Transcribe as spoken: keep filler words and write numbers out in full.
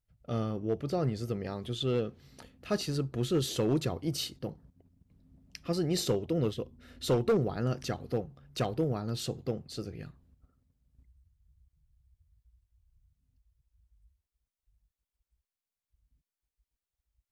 呃，我不知道你是怎么样，就是它其实不是手脚一起动，它是你手动的时候，手动完了脚动，脚动完了手动，是这个样。